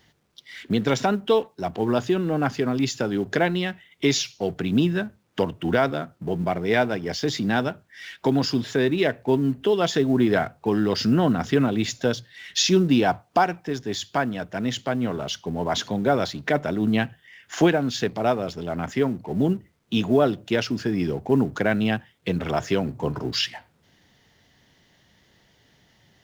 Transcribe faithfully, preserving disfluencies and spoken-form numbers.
Mientras tanto, la población no nacionalista de Ucrania es oprimida, torturada, bombardeada y asesinada, como sucedería con toda seguridad con los no nacionalistas si un día partes de España tan españolas como Vascongadas y Cataluña fueran separadas de la nación común, igual que ha sucedido con Ucrania en relación con Rusia.